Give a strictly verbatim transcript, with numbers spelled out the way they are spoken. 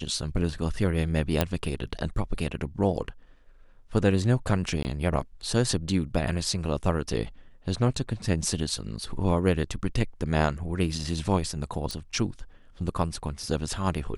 and political theory may be advocated and propagated abroad, for there is no country in Europe so subdued by any single authority as not to contain citizens who are ready to protect the man who raises his voice in the cause of truth from the consequences of his hardihood.